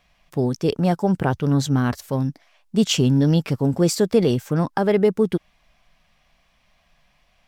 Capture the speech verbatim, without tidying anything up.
nipote mi ha comprato uno smartphone, dicendomi che con questo telefono avrebbe potuto